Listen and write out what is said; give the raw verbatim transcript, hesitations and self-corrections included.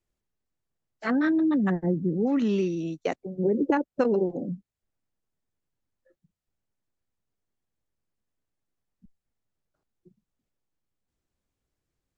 Ah, Yuli, ya tengo el dato.